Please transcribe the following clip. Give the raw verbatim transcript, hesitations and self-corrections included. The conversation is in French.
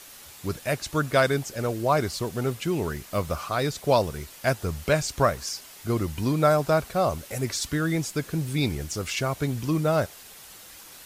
With expert guidance and a wide assortment of jewelry of the highest quality at the best price, go to Blue Nile dot com and experience the convenience of shopping Blue Nile.